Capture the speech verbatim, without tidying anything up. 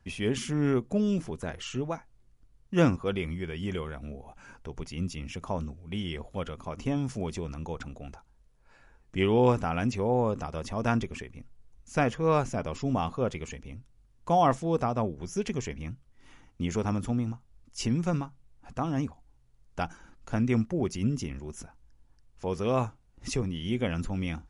学师功夫在诗外，任何领域的一流人物都不仅仅是靠努力或者靠天赋就能够成功的。比如打篮球打到乔丹这个水平，赛车赛到舒马赫这个水平，高尔夫达到伍兹这个水平，你说他们聪明吗？勤奋吗？当然有，但肯定不仅仅如此，否则就你一个人聪明